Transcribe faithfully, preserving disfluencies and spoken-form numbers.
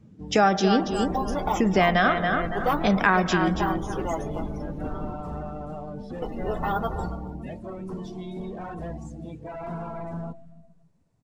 Georgie, Susanna, and Argie.